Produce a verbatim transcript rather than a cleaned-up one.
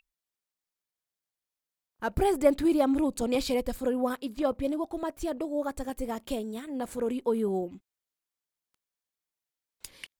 President William Ruto ni acerete bururi wa Ethiopia niguo kumatia ndugu gatagati ga Kenya na bururi uyu.